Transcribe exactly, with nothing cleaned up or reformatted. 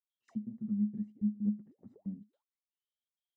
ciento, dos mil trescientos dólares más o menos.